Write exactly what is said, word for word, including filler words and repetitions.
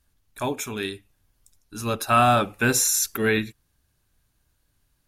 Culturally, Zlatar Beskid